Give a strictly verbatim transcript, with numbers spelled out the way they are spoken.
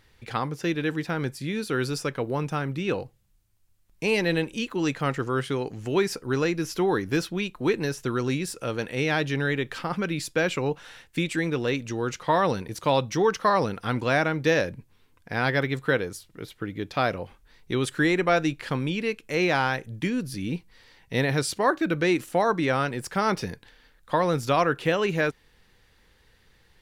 compensated every time it's used, or is this like a one-time deal? And in an equally controversial voice-related story, this week witnessed the release of an A I-generated comedy special featuring the late George Carlin. It's called George Carlin, I'm Glad I'm Dead. And I got to give credit, it's, it's a pretty good title. It was created by the comedic A I Dudesy, and it has sparked a debate far beyond its content. Carlin's daughter, Kelly, has